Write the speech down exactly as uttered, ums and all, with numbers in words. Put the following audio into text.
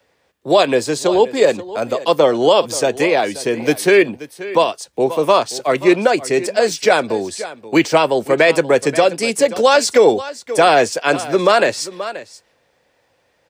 One is a Salopian, and the other loves a day out in the Toon. But both of us are united as Jambos. We travel from Edinburgh to Dundee to Glasgow. Daz and the Manus.